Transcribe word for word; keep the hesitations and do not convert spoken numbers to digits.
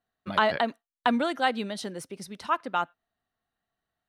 I, I'm I'm really glad you mentioned this because we talked about